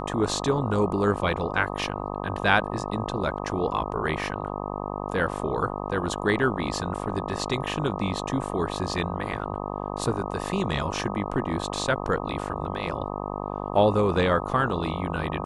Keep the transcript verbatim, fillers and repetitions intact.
to a still nobler vital action, and that is intellectual operation. Therefore, there was greater reason for the distinction of these two forces in man, so that the female should be produced separately from the male. Although they are carnally united